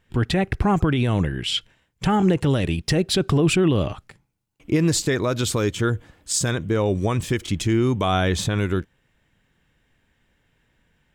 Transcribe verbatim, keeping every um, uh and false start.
Protect property owners. Tom Nicoletti takes a closer look. In the state legislature, Senate Bill one fifty-two by Senator